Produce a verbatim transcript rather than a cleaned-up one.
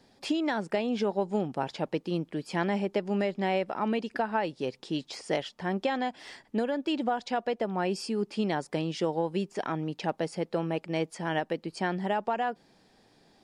Թին ազգային ժողովում վարչապետի ընտրությանը հետևում էր նաև ամերիկահայ երգիչ Սերժ Թանկյանը, նորընտիր վարչապետը մայիսի ութին ազգային ժողովից անմիջապես հետո մեկնեց Հանրապետության հրապարակ,